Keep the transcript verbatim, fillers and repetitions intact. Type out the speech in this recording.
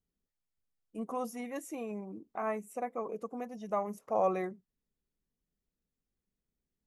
Inclusive, assim, ai, será que eu, eu tô com medo de dar um spoiler?